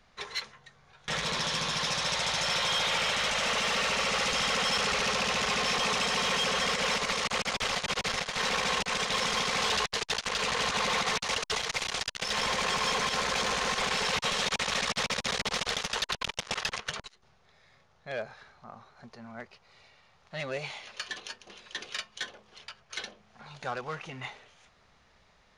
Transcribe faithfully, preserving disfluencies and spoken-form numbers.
Yeah, well, that didn't work. Anyway, got it working.